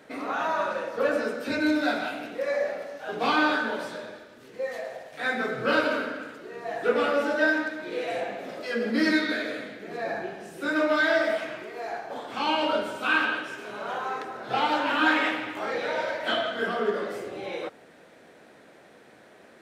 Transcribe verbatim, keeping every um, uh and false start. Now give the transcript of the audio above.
Verses ten and eleven. The Bible says, and the brethren, the Bible said that? Immediately sent away Paul and Silas. God Almighty, help me, Holy Ghost.